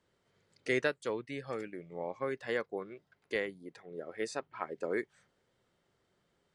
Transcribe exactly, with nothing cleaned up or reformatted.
記得早啲去聯和墟體育館嘅兒童遊戲室排隊